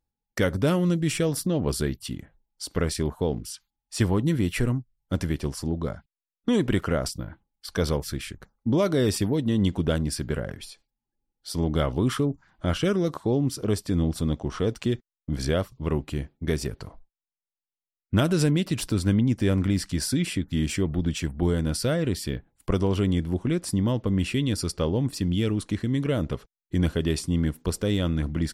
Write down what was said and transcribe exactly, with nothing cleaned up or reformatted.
«Когда он обещал снова зайти?» — спросил Холмс. «Сегодня вечером», — ответил слуга. «Ну и прекрасно», — сказал сыщик. «Благо я сегодня никуда не собираюсь». Слуга вышел, а Шерлок Холмс растянулся на кушетке, взяв в руки газету. Надо заметить, что знаменитый английский сыщик, еще будучи в Буэнос-Айресе, в продолжении двух лет снимал помещение со столом в семье русских эмигрантов и, находясь с ними в постоянных близких